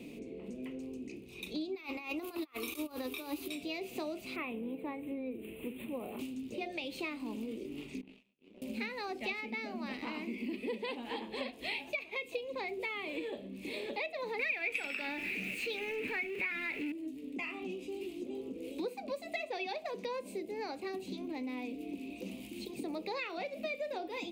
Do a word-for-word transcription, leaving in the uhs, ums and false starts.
以奶奶那么懒惰的个性，今天收菜已经算是不错了。天没下红雨。Hello， 家蛋晚安。下倾盆大雨。哎，怎么好像有一首歌倾盆大雨？大雨淅沥沥。不是不是这首，有一首歌词真的有唱倾盆大雨。听什么歌啊？我一直被这首歌。